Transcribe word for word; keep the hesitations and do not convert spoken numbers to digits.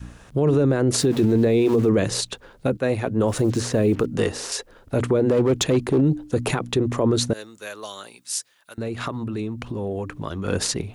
One of them answered in the name of the rest that they had nothing to say but this, that when they were taken, the captain promised them their lives, and they humbly implored my mercy.